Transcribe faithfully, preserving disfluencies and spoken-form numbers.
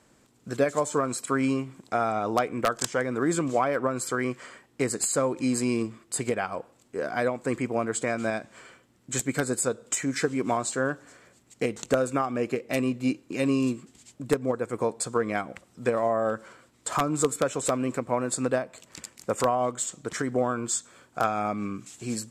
The deck also runs three uh, Light and Darkness Dragon. The reason why it runs three is it's so easy to get out. I don't think people understand that just because it's a two tribute monster, it does not make it any any more difficult to bring out. There are tons of special summoning components in the deck. The frogs, the treeborns. Um, he's